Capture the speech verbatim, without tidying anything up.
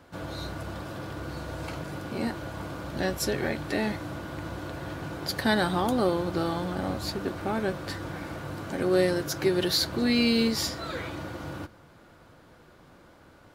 Yeah, that's it right there. It's kind of hollow though. I don't see the product. Right away, let's give it a squeeze.